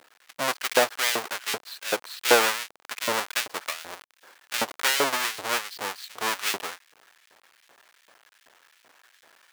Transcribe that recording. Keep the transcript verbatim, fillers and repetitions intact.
After death row efforts at Stirling became intensified, and Paul Lee's nervousness grew greater.